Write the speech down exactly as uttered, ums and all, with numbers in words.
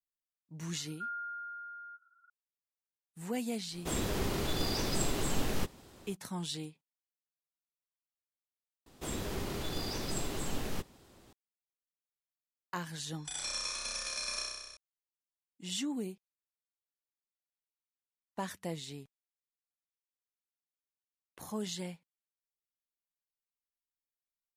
Bouger. Voyager. Étranger. Argent. Jouer. Partager. Projet.